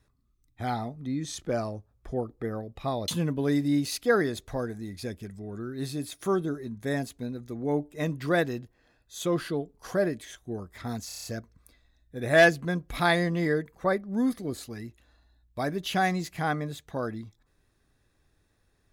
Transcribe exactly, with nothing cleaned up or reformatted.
How do you spell pork barrel politics? Questionably, the scariest part of the executive order is its further advancement of the woke and dreaded social credit score concept that has been pioneered quite ruthlessly by the Chinese Communist Party